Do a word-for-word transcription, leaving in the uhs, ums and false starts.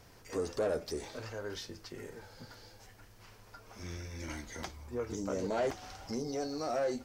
Prosperity. A ver si ci. Minha mãe, minha mãe